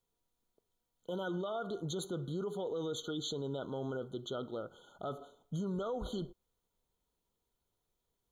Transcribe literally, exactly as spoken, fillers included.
And I loved just the beautiful illustration in that moment of the juggler, of, you know, he